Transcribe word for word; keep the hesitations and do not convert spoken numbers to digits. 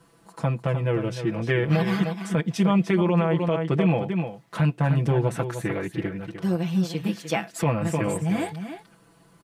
簡単になるらしいので、もうその一番手頃な iPad でも簡単に動画作成ができるようになると。動画編集できちゃう。そうなんですよ。